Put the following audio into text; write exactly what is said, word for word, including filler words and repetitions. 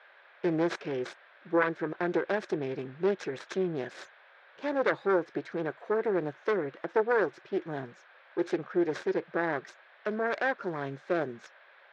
In this case, born from underestimating nature's genius. Canada holds between a quarter and a third of the world's peatlands, which include acidic bogs and more alkaline fens.